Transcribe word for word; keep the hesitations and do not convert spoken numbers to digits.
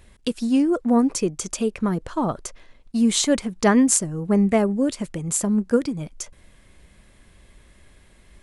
If you wanted to take my part, you should have done so when there would have been some good in it.